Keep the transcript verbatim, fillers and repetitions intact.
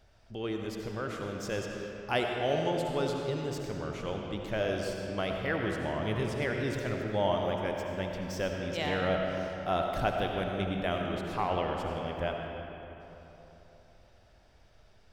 boy in this commercial and says, I almost was in this commercial because my hair was long, and his hair is kind of long, like that nineteen seventies yeah. era uh, cut that went maybe down to his collar or something like that.